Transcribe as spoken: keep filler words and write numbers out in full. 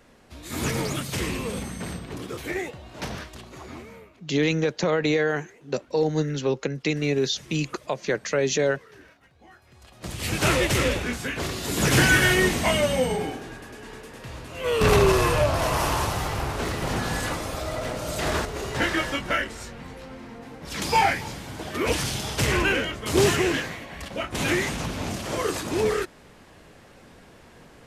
During the third year, the omens will continue to speak of your treasure. Pick up the pace! Fight!